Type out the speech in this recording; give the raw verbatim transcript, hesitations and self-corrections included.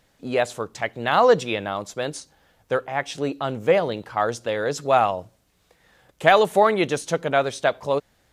E S for technology announcements, they're actually unveiling cars there as well. California just took another step closer.